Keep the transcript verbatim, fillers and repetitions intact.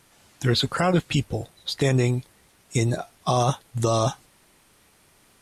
There is a crowd of people standing in a the